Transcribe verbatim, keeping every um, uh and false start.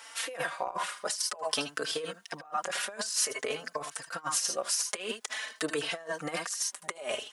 Fierhoff was talking to him about the first sitting of the Council of State to be held next day.